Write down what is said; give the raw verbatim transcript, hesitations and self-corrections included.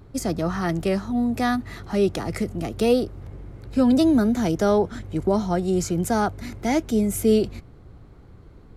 非常有限嘅空間可以解決危機。佢用英文提到，如果可以選擇，第一件事